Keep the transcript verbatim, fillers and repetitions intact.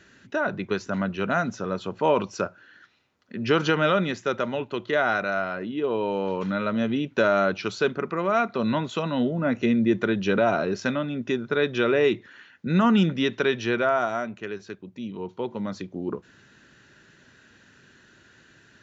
di questa maggioranza, la sua forza. Giorgia Meloni è stata molto chiara: io nella mia vita ci ho sempre provato, non sono una che indietreggerà, e se non indietreggia lei, non indietreggerà anche l'esecutivo, poco ma sicuro.